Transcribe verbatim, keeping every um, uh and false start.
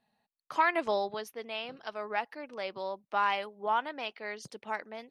Carnival was the name of a record label by Wanamaker's department